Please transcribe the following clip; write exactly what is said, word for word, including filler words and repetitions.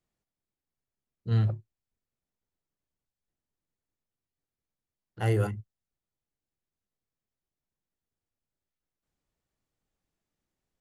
امم. ايوه ايوه.